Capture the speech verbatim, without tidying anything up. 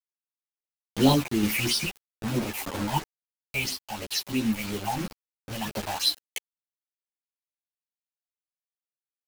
L'altre edifici, molt reformat, és a l'extrem de llevant de la terrassa.